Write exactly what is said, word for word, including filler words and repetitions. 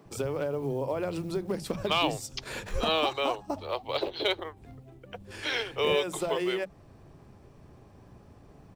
Era boa. Olha, ajuda-nos a como é que tu faz não. isso. Não, não, não. Essa aí é...